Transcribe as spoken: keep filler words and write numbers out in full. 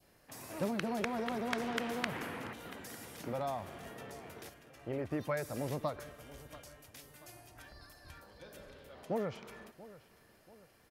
Давай, давай, давай, давай, давай, давай, давай, давай. Браво. Или ты по это, можно так. Можешь?